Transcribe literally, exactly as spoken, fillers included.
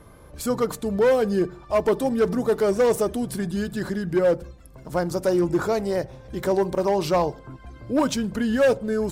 Все как в тумане, а потом я вдруг оказался тут среди этих ребят. Вайм затаил дыхание, и Колон продолжал. Очень приятные